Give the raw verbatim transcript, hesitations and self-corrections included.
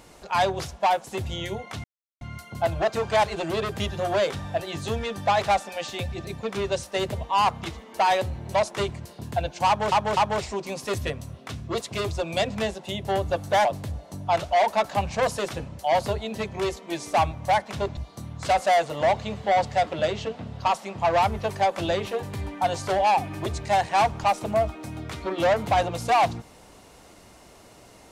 i O S five C P U, and what you get is a really digital way. And Izumi die-casting machine is equipped with a state-of-art diagnostic and trouble, trouble, troubleshooting system, which gives the maintenance people the best. And Orca control system also integrates with some practical such as locking force calculation, casting parameter calculation, and so on, which can help customers to learn by themselves.